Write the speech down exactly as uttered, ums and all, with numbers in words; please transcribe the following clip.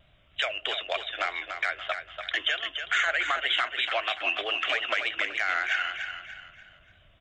trongទស្សវត្សឆ្នាំchín mươiអញ្ចឹងហេតុអីបានតែឆ្នាំពីរពាន់ដប់ប្រាំបួនថ្មីថ្មីនេះមានការ